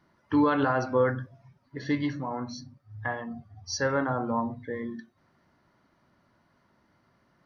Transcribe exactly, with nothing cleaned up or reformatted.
Two are large-birded effigy mounds and seven are long-tailed.